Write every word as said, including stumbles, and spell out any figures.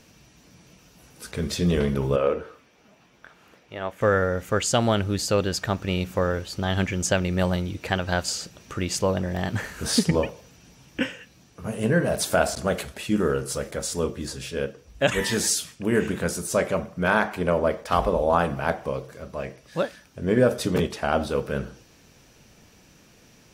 It's continuing to load. You know, for for someone who sold his company for nine hundred seventy million, you kind of have pretty slow internet. Slow. My internet's fast as my computer. It's like a slow piece of shit, which is weird because it's like a Mac, you know, like top of the line MacBook. And like, what? And maybe I have too many tabs open.